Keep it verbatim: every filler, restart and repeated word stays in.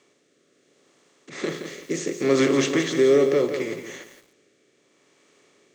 Isso é, mas os picos da Europa é o quê?